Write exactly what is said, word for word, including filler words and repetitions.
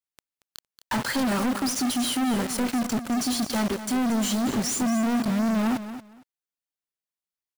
Après la reconstitution de la faculté pontificale de théologie au séminaire de Milan,